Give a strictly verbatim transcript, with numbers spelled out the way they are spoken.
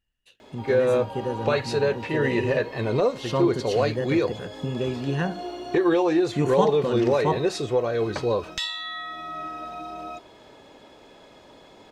Uh, bikes of that period had, and another thing too, it's a light wheel. It really is relatively light, and this is what I always love.